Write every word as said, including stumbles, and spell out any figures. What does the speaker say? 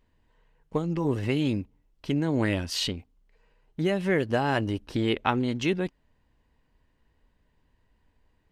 quando veem que não é assim. E é verdade que, à medida